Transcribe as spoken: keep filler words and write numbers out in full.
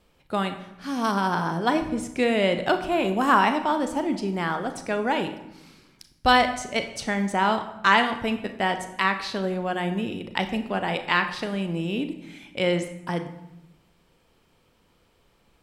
going, ah, life is good. Okay, wow, I have all this energy now. Let's go right. But it turns out I don't think that that's actually what I need. I think what I actually need is a